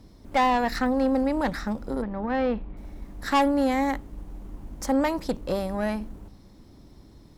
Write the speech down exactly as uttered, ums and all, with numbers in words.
แกแต่ครั้งนี้มันไม่เหมือนครั้งอื่นนะเว้ยครั้งเนี้ยฉันแม่งผิดเองเว้ย